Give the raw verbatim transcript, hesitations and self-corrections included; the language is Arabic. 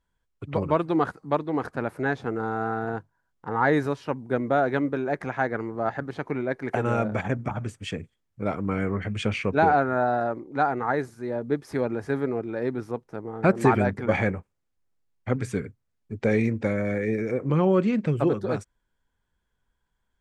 ب- فطورك. برضو ما اخت- برضو ما اختلفناش. انا انا عايز اشرب جنبها جنب الاكل حاجه، انا ما بحبش اكل الاكل انا كده. بحب احبس بشاي. لا ما ما بحبش اشرب كده. لا انا لا انا عايز يا بيبسي ولا سيفن ولا ايه بالظبط مع, هات مع سيفن تبقى الاكل. حلو. بحب سيفن. انت ايه انت إيه؟ ما هو دي انت طب وذوقك انتوا بقى.